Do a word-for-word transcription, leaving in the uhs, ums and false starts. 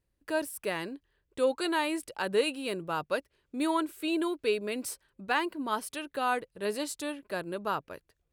کَر scan tokenized ادٲیگین باپتھ میون Fino payments bank master card register کرنہٕ باپتھ۔